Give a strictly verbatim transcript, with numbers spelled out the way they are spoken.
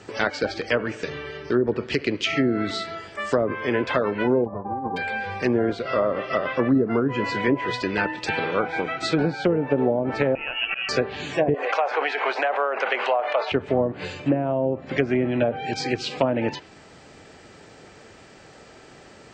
access to everything. They're able to pick and choose from an entire world of music, and there's a, a, a re-emergence of interest in that particular art form. So this is sort of the long tail. So, yeah, classical music was never the big blockbuster form. Now, because of the internet, it's it's finding its